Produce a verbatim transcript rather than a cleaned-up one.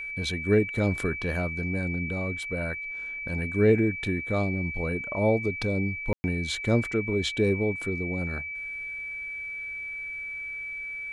It's a great comfort to have the men and dogs back, and a greater to contemplate all the ten ponies comfortably stabled for the winter.